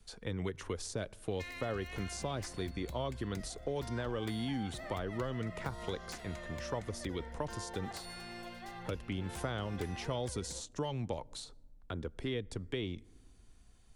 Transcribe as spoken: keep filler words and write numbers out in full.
in which were set forth very concisely the arguments ordinarily used by Roman Catholics in controversy with Protestants, had been found in Charles's strongbox and appeared to be